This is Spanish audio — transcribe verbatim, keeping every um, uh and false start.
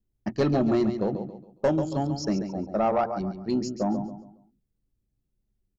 En aquel momento, Thompson se encontraba en Princeton,